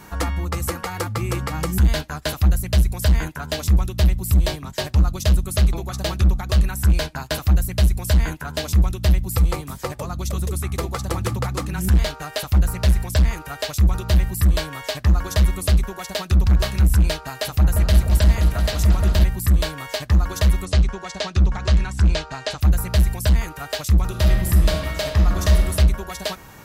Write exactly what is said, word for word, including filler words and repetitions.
pra poder sentar na pica. Senta, safada sempre se concentra. Gosto quando tu vem por cima. É bola gostoso que eu sei que tu gosta quando eu tô com a Glock na cinta. Safada sempre se concentra. Gosto quando tu vem por cima. É bola gostoso que eu sei que tu gosta quando eu tô com a Glock na cinta. Safada sempre se concentra. Gosto quando tu vem por cima. É bola gostoso que eu sei que tu gosta quando eu tô com a Glock na cinta. Safada sempre se concentra. Gosto quando tu vem por cima. É bola gostoso que eu sei que tu gosta quando eu tô com a Glock na cinta. Safada sempre se concentra. Gosto quando tu vem por cima. É bola gostoso que eu sei que tu gosta quando